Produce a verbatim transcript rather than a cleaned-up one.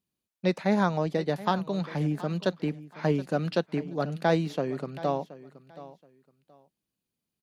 你睇下我日日返工係咁捽碟，係咁捽碟搵雞碎咁多。